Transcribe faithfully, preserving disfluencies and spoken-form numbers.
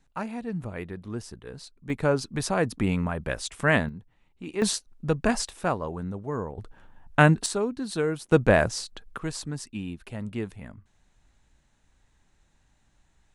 I had invited Lycidas because, besides being my best friend, he is the best fellow in the world, and so deserves the best Christmas Eve can give him.